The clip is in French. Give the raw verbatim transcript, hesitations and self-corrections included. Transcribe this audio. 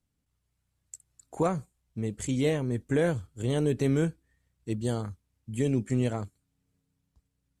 Quoi ? Mes prières, mes pleurs, rien ne t'émeut ? Eh bien, Dieu nous punira.